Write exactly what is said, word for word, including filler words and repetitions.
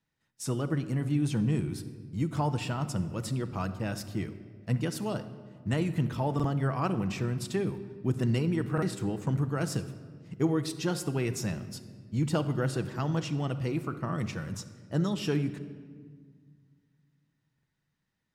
Celebrity interviews or news, you call the shots on what's in your podcast queue. And guess what? Now you can call them on your auto insurance too with the Name Your Price tool from Progressive. It works just the way it sounds. You tell Progressive how much you want to pay for car insurance, and they'll show you...